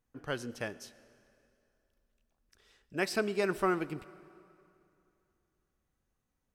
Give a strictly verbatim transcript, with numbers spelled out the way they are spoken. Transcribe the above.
present tense. Next time you get in front of a computer,